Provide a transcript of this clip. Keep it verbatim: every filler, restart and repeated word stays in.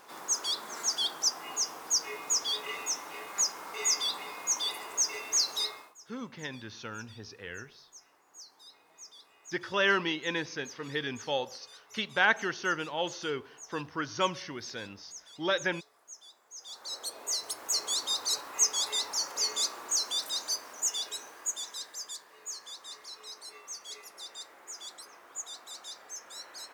Who can discern his errors? Declare me innocent from hidden faults. Keep back your servant also from presumptuous sins. Let them...